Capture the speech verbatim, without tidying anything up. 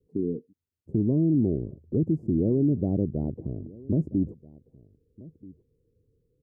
to it. To learn more, go to Sierra Nevada dot com. Must be